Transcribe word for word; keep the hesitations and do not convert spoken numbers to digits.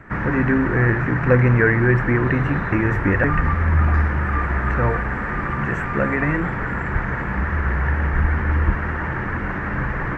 what you do is you plug in your U S B O T G, the U S B adapter. So just plug it in.